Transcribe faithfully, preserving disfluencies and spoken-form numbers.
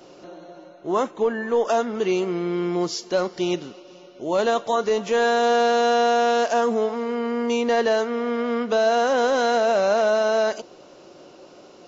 وكل أمر مستقر ولقد جاءهم من الأنباء